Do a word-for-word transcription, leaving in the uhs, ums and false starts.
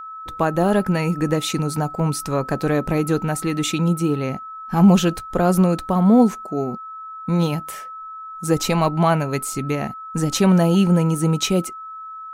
подарок на их годовщину знакомства, которая пройдет на следующей неделе. А может, празднуют помолвку? Нет. Зачем обманывать себя? Зачем наивно не замечать